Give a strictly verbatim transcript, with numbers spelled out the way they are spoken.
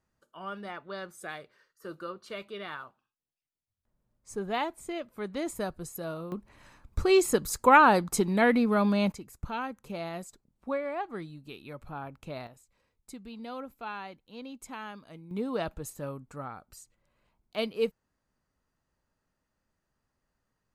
on that website. So go check it out. So that's it for this episode. Please subscribe to Nerdy Romantics Podcast wherever you get your podcasts to be notified anytime a new episode drops. And if